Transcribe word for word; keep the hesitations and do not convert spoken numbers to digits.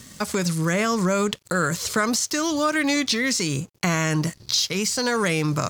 with Railroad Earth from Stillwater, New Jersey, and Chasing a Rainbow.